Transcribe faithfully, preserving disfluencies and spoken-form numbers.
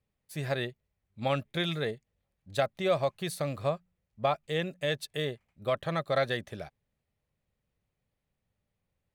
ସିହାରେ ମଣ୍ଟ୍ରିଲ୍‌ରେ ଜାତୀୟ ହକି ସଂଘ ବା ଏନ୍ ଏଚ୍ ଏ ଗଠନ କରାଯାଇଥିଲା ।